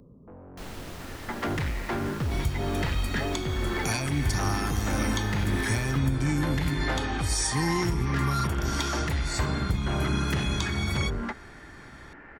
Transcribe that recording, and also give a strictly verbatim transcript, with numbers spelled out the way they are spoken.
And time can do so much.